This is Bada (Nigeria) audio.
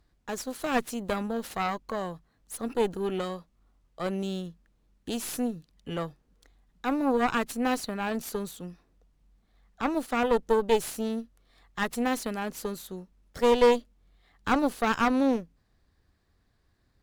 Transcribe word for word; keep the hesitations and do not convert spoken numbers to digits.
Asufati dombo faoko sompedulo oni isilo amuwo antinational sonsu amufa lotobesi antinational sonsu trele amufa amu